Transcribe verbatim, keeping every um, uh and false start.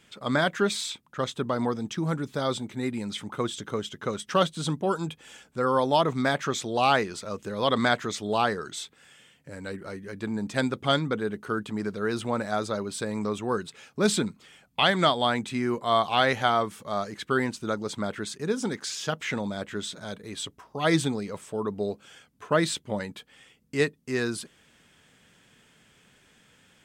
A mattress trusted by more than two hundred thousand Canadians from coast to coast to coast. Trust is important. There are a lot of mattress lies out there, a lot of mattress liars. And I, I, I didn't intend the pun, but it occurred to me that there is one as I was saying those words. Listen, I am not lying to you. Uh, I have uh, experienced the Douglas mattress. It is an exceptional mattress at a surprisingly affordable price point. It is